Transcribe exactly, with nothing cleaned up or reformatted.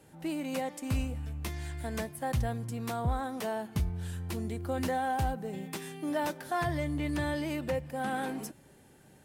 Piriati anatata mtima wanga kundikondabe ngakale ndinalibe kantu